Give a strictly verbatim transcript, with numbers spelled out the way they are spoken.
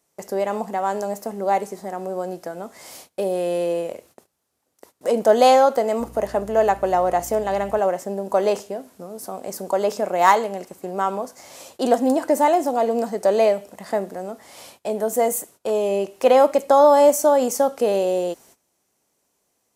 estuviéramos grabando en estos lugares y eso era muy bonito, ¿no? Eh, en Toledo tenemos, por ejemplo, la colaboración, la gran colaboración de un colegio, ¿no? Son, es un colegio real en el que filmamos y los niños que salen son alumnos de Toledo, por ejemplo, ¿no? Entonces, eh, creo que todo eso hizo que